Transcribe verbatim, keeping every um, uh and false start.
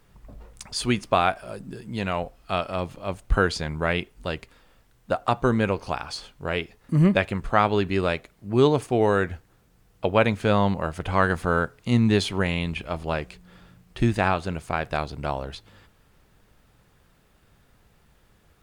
sweet spot, uh, you know, uh, of of person, right? Like the upper middle class, right? Mm-hmm. That can probably be like, we'll afford a wedding film or a photographer in this range of like two thousand to five thousand dollars.